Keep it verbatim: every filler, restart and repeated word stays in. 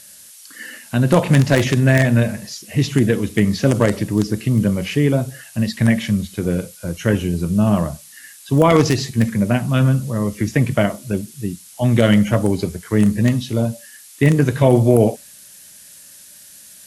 And the documentation there and the history that was being celebrated was the kingdom of Shila and its connections to the uh, treasures of Nara. So why was this significant at that moment? Well, if you think about the, the ongoing troubles of the Korean Peninsula, the end of the Cold War,